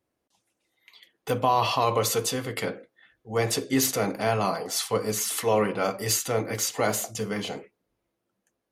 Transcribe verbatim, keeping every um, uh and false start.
The Bar Harbor Certificate went to Eastern Airlines for its Florida Eastern Express division.